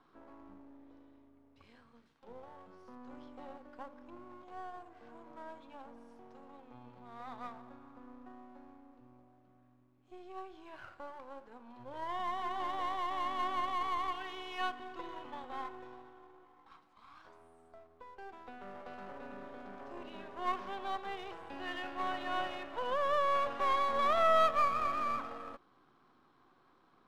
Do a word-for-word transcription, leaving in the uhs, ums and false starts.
Белохвостая, как нежная струна, я ехала домой, я думала о вас. Тревожна мысль моя и